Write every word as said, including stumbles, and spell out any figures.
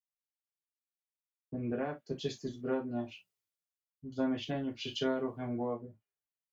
Ten drab to czysty zbrodniarz. W zamyśleniu przyczyła ruchem głowy.